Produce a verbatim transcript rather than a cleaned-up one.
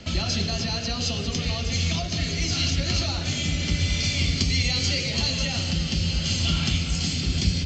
邀请大家将手中的毛巾高举，一起旋转，力量借给悍将。